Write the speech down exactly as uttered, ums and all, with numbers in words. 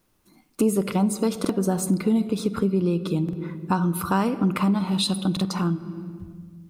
Diese Grenzwächter besaßen königliche Privilegien, waren frei und keiner Herrschaft untertan.